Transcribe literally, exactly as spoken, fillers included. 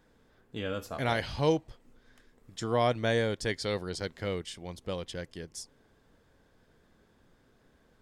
Yeah, that's not. And bad. I hope Gerard Mayo takes over as head coach once Belichick gets